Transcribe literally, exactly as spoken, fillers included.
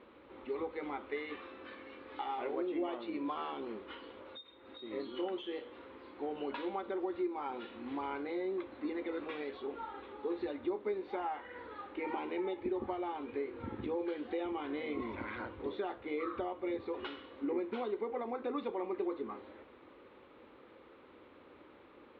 yo lo que maté a un guachimán. guachimán. Sí. Entonces, como yo maté al guachimán, Mané tiene que ver con eso. Entonces, al yo pensar que Mané me tiró para adelante, yo menté a Mané. O sea, que él estaba preso. Los veintiún años fue por la muerte de Luisa o por la muerte de Guachimán.